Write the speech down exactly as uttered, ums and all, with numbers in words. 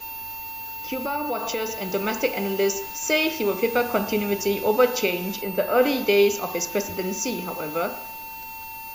Cuba watchers and domestic analysts say he will prefer continuity over change in the early days of his presidency, however.